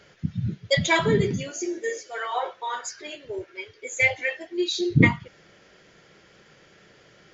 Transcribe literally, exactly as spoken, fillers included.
The trouble with using this for all on-screen movement is that recognition accuracy